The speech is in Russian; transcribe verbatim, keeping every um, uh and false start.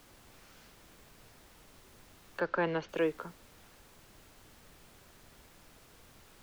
Какая настройка?